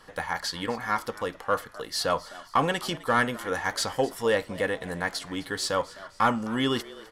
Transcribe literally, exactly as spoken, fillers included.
the Hexa. You don't have to play perfectly. So I'm going to keep grinding for the Hexa. Hopefully I can get it in the next week or so. I'm really